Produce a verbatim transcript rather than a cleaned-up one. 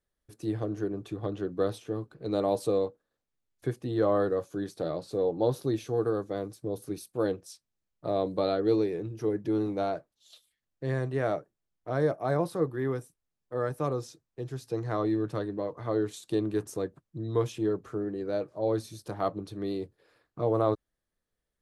fifty, one hundred, and two hundred breaststroke, and then also fifty yard of freestyle. So mostly shorter events, mostly sprints. Um, but I really enjoyed doing that. And yeah, I I also agree with, or I thought it was interesting how you were talking about how your skin gets like mushy or pruny. That always used to happen to me uh, when I was